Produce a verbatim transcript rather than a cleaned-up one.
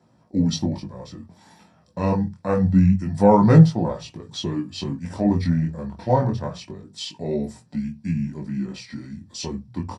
always thought about it. Um, and the environmental aspects, so, so ecology and climate aspects of the E of E S G, so the